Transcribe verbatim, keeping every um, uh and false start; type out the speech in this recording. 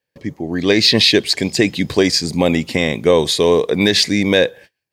People, relationships can take you places money can't go. So initially met